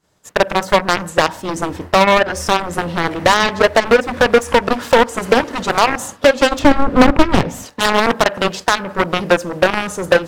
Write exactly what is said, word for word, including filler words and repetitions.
para transformar desafios em vitórias, sonhos em realidade, e até mesmo para descobrir forças dentro de nós que a gente não conhece. É um ano para acreditar no poder das mudanças, da